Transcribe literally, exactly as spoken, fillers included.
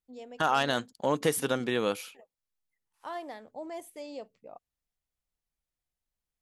Ha Yemekleri aynen. Onu test eden biri var. aynen o mesleği yapıyor.